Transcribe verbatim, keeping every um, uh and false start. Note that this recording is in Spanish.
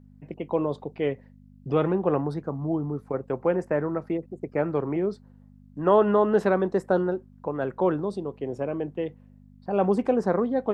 gente que conozco que duermen con la música muy, muy fuerte, o pueden estar en una fiesta y se quedan dormidos. No, no necesariamente están al- con alcohol, ¿no? Sino que necesariamente, o sea, la música les arrulla